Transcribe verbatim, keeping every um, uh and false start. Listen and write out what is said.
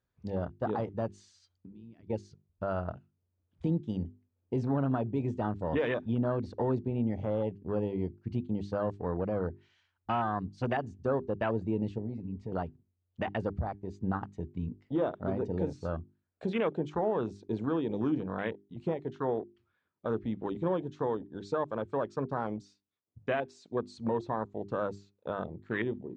Yeah, that, yeah. I, that's me. I guess uh, thinking is one of my biggest downfalls. Yeah, yeah. You know, just always being in your head, whether you're critiquing yourself or whatever. Um, so that's dope that that was the initial reasoning to like that as a practice not to think. Yeah, right. To live slow. Because you know, control is is really an illusion, right? You can't control other people. You can only control yourself, and I feel like sometimes that's what's most harmful to us um, creatively.